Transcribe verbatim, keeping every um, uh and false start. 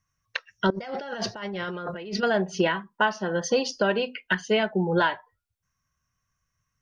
El deute d'Espanya amb el País Valencià passa de ser històric a ser acumulat.